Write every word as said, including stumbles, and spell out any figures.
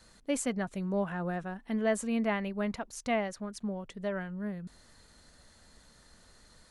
They said nothing more, however, and Leslie and Annie went upstairs once more to their own room.